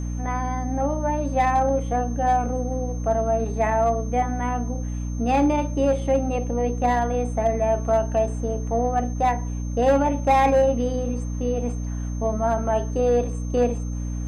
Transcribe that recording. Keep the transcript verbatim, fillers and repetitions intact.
Na, nuvažiavo žagarų, parvažiavo be nagų, nemetėšo, ne plotelės, ale pakasė po vartelį, tie varteliai virst, virst, o mama kirst, kirst.